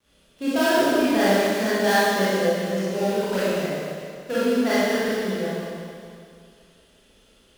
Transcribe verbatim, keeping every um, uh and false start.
He thought it would be best to transact business with his old acquaintance, so he sent for Peppino.